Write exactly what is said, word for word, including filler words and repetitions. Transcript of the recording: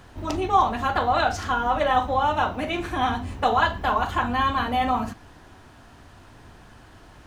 คุณที่บอกนะคะแต่ว่าแบบช้าไปแล้วเพราะว่าแบบไม่ได้มาแต่ว่าแต่ว่าครั้งหน้ามาแน่นอนค่ะ